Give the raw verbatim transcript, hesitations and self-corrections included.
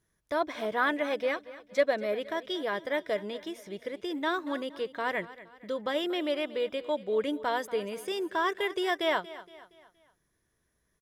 तब हैरान रह गया जब अमेरिका की यात्रा करने की स्वीकृति न होने के कारण दुबई में मेरे बेटे को बोर्डिंग पास देने से इनकार कर दिया गया।